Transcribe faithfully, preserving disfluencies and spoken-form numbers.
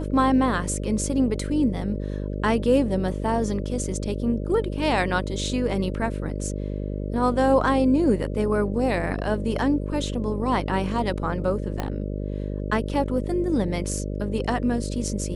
my mask, and sitting between them, I gave them a thousand kisses, taking good care not to shew any preference. And although I knew that they were aware of the unquestionable right I had upon both of them, I kept within the limits of the utmost decency